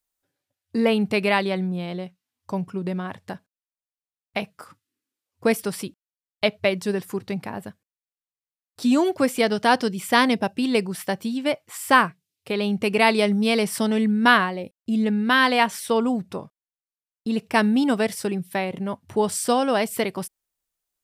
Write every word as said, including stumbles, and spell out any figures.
Le integrali al miele, conclude Marta. Ecco, questo sì, è peggio del furto in casa. Chiunque sia dotato di sane papille gustative sa che le integrali al miele sono il male, il male assoluto. Il cammino verso l'inferno può solo essere costruito